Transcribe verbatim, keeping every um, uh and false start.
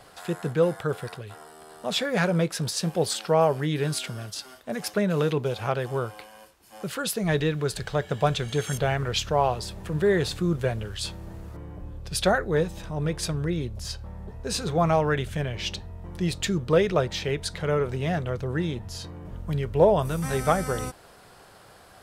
fit the bill perfectly. I'll show you how to make some simple straw reed instruments and explain a little bit how they work. The first thing I did was to collect a bunch of different diameter straws from various food vendors. To start with, I'll make some reeds. This is one already finished. These two blade-like shapes cut out of the end are the reeds. When you blow on them, they vibrate.